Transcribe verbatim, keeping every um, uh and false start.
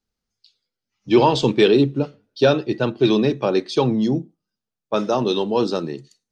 Durant son périple, Qian est emprisonné par les Xiongnu pendant de nombreuses années.